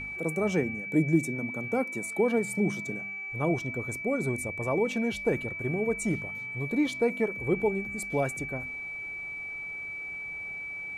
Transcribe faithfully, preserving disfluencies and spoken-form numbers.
Раздражение при длительном контакте с кожей слушателя. В наушниках используется позолоченный штекер прямого типа. Внутри штекер выполнен из пластика.